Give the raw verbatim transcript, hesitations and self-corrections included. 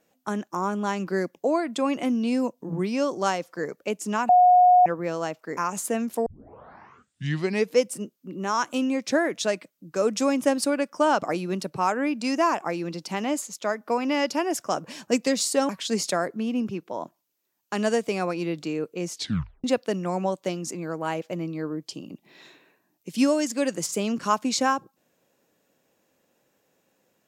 an online group or join a new real life group. It's not a real life group. Ask them for, even if it's not in your church, like go join some sort of club. Are you into pottery? Do that. Are you into tennis? Start going to a tennis club. Like there's so actually start meeting people. Another thing I want you to do is to change up the normal things in your life and in your routine. If you always go to the same coffee shop,